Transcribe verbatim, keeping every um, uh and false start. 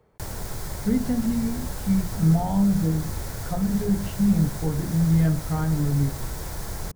Recently, Keith Moms is coming to the team for the Indian Premier League.